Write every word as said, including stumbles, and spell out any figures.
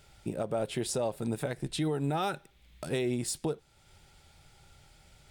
about yourself and the fact that you are not a split